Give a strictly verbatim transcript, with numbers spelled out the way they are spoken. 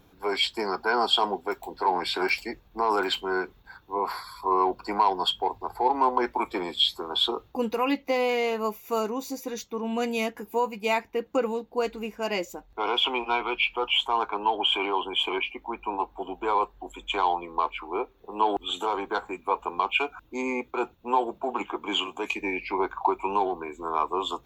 двайсет дена, само две контролни срещи. Надали сме в оптимална спортна форма, ама и противниците не са. Контролите в Русе срещу Румъния, какво видяхте първо, което ви хареса? Хареса ми най-вече това, че станаха много сериозни срещи, които наподобяват официални мачове. Много здрави бяха и двата мача и пред много публика, близо две хиляди човека, което много ме изненада за